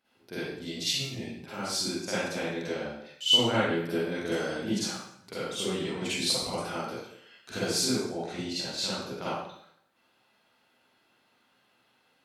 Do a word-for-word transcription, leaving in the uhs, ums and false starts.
的年轻人，他是站在那个受害人的那个立场的，所以也会去support他的。可是我可以想象得到，